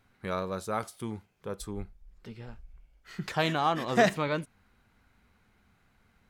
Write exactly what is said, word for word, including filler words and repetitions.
Ja, was sagst du dazu? Digga, keine Ahnung, also jetzt mal ganz...